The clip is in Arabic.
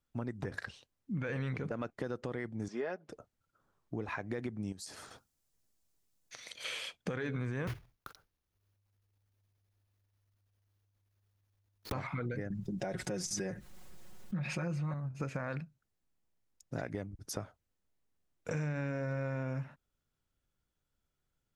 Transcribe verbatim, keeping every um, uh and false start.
مان الداخل. باقي مين كده؟ قدامك كده طارق بن زياد والحجاج بن يوسف. طارق بن زياد. صح صح، ولا ايه؟ جامد. انت عرفتها ازاي؟ احساس بقى، احساس عالي. لا جامد، صح. آه...